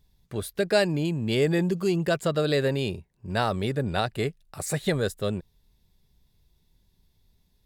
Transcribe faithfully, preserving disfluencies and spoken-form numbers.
పుస్తకాన్ని నేనెందుకు ఇంకా చదవలేదని నా మీద నాకే అసహ్యం వేస్తోంది.